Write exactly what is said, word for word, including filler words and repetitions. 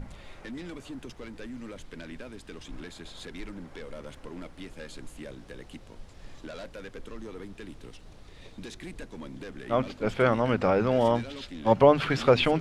En mil novecientos cuarenta y uno las penalidades de los ingleses se vieron empeoradas por una pieza esencial del equipo, la lata de petróleo de veinte litros. Descrita como endeble. Non, tout à fait, non mais t'as raison, hein. En parlant de frustration,